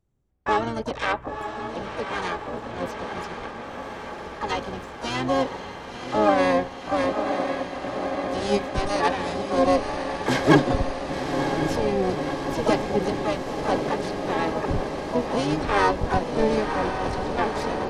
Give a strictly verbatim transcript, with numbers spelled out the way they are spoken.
I want to look at Apple. I can click on Apple and let's click on something. And I can expand it or, or, do you expand it? I don't know, decode it to, to get to the different podcasts that I want. We have uh, thirty or forty podcasts actually.